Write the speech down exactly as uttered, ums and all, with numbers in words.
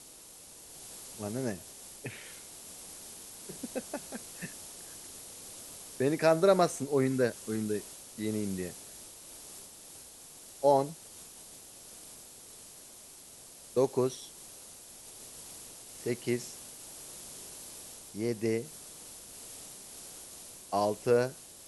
Bana ne? Beni kandıramazsın oyunda oyunda yeniyim diye. on dokuz sekiz yedi altı